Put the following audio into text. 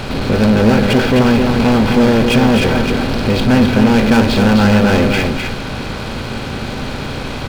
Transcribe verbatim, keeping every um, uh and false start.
with an electric-fly arm-flare charger. It's meant for NICADS and N I M H.